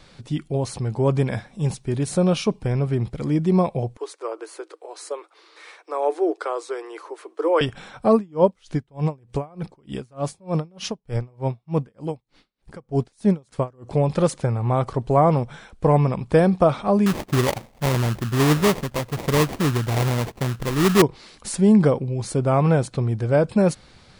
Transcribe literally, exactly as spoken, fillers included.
dvadeset osme godine, inspirisana Chopinovim prelidima opus dvadeset osam. Na ovo ukazuje njihov broj, ali i opšti tonalni plan koji je zasnovan na Chopinovom modelu. Kaputicin ostvaruje kontraste na makroplanu promenom tempa, ali i stilo. Elementi bluza se tako sreću u jedanaestom prelidu, swinga u sedamnaestom i devetnaestom